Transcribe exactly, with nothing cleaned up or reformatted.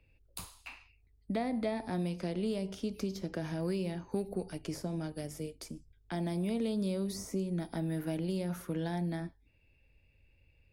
Dada amekalia kiti cha kahawia huku akisoma gazeti. Ana nywele nyeusi na amevalia fulana